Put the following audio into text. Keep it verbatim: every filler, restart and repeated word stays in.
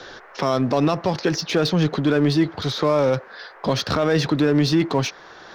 Enfin, dans n'importe quelle situation, j'écoute de la musique, que ce soit euh, quand je travaille, j'écoute de la musique, quand je